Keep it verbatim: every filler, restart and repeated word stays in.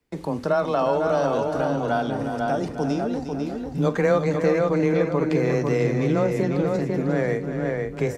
Encontrar la obra de Beltrán Morales. ¿Está disponible? No creo que esté disponible porque desde mil novecientos ochenta y nueve que